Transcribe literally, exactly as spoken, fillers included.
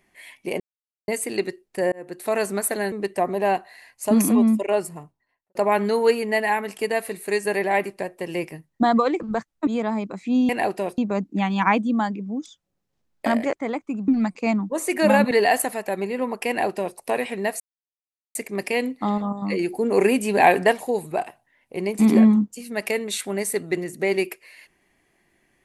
لان الناس اللي بت بتفرز مثلا بتعملها صلصه امم وتفرزها. طبعا نو واي ان انا اعمل كده في الفريزر العادي بتاع التلاجة. ما بقولك بخ كبيرة هيبقى فيه كان او تورت. بد... يعني عادي ما اجيبوش. انا بجد تلاجتي تجيبيه من مكانه. بصي ما جربي، للاسف هتعملي له مكان او تقترحي لنفسك مكان اه يكون اوريدي بقى. ده الخوف بقى ان انت امم تحطيه في مكان مش مناسب بالنسبه لك.